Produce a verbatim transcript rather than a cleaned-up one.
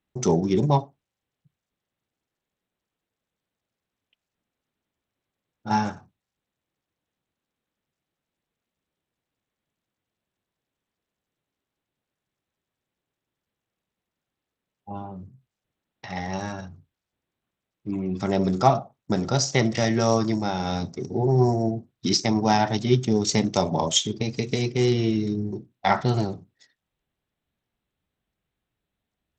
trụ gì đúng không? À, à, à ừ, phần này mình có mình có xem trailer nhưng mà kiểu chỉ xem qua thôi chứ chưa xem toàn bộ cái cái cái cái cái art đó thôi.